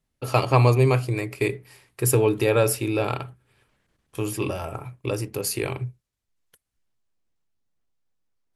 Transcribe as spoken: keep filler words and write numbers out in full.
Ja- jamás me imaginé que, que se volteara así la, pues la, la situación.